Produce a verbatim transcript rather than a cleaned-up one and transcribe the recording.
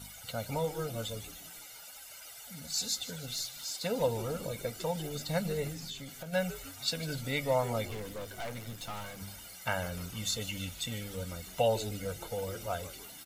Can I come over? And I was like, my sister's still over. Like, I told you it was ten days. She, and then she sent me this big long, like, here, look, I had a good time. And you said you did too. And, like, balls in your court. Like,